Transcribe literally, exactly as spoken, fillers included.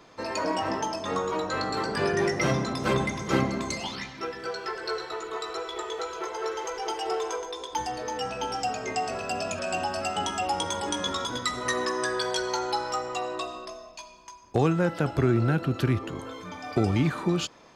Όλα τα πρωινά του Τρίτου. Ο ήχος